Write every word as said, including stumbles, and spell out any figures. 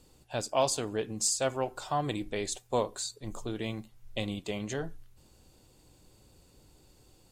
has also written several comedy-based books, including Any Danger?